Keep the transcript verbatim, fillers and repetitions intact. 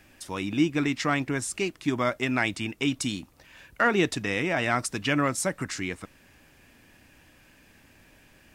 for illegally trying to escape Cuba in nineteen eighty. Earlier today, I asked the General Secretary of the